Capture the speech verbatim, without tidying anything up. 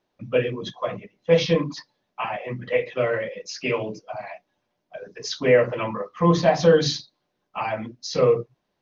but it was quite inefficient. Uh, in particular, it scaled uh, the square of the number of processors. Um, so